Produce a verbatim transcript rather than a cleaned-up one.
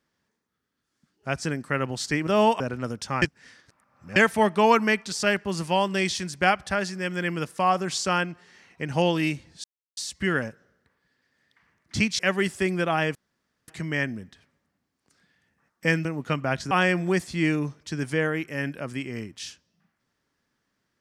That's an incredible statement, though, at another time. Therefore, go and make disciples of all nations, baptizing them in the name of the Father, Son, and Holy Spirit. Teach everything that I have commanded. And then we'll come back to that. I am with you to the very end of the age.